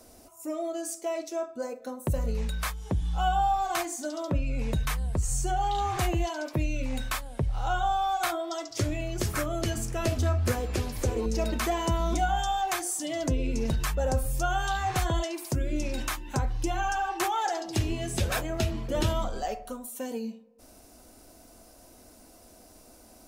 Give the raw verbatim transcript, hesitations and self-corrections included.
From the sky drop like confetti. All eyes on me, so happy. All of my dreams from the sky drop like confetti. Drop it down, you're missing me, but I finally free. I got what I need, so let it rain down like confetti.